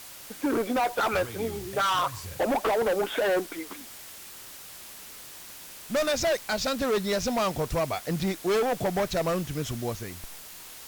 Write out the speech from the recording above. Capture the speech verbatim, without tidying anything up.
still regional chairman na omo ka wona mo share M P P no na say Ashanti region yesemo ankoto aba nti we wo kobo chairman ntumi so bo say